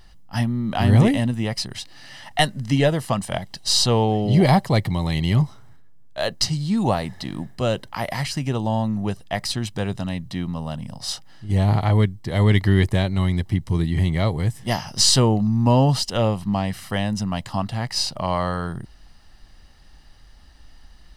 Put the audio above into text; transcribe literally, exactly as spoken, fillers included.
I'm I'm really? the end of the Xers. And the other fun fact, so... You act like a millennial. Uh, to you I do, but I actually get along with Xers better than I do millennials. Yeah, I would I would agree with that, knowing the people that you hang out with. Yeah, so most of my friends and my contacts are...